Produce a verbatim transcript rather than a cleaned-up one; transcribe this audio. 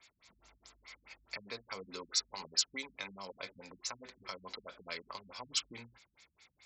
And that's how it looks on my screen. And now I can decide if I want to apply it on the home screen.